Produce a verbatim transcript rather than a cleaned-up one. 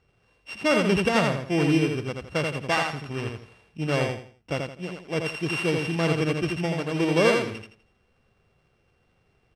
She kind of missed out on four years of a professional boxing career. You know, that, you know, let's just say she might have been at this moment a little early.